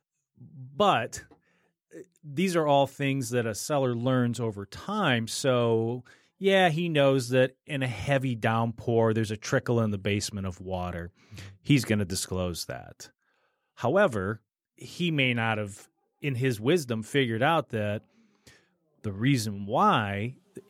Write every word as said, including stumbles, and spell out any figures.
but these are all things that a seller learns over time. So yeah, he knows that in a heavy downpour, there's a trickle in the basement of water. He's going to disclose that. However, he may not have, in his wisdom, figured out that the reason why